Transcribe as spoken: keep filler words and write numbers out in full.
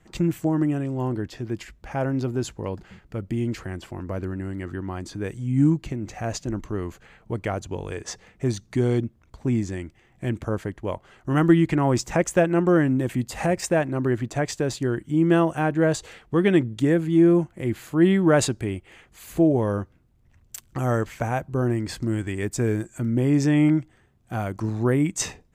conforming any longer to the tr- patterns of this world, but being transformed by the renewing of your mind so that you can test and approve what God's will is, his good, pleasing, and perfect will. Remember, you can always text that number. And if you text that number, if you text us your email address, we're going to give you a free recipe for our fat burning smoothie. It's an amazing, uh, great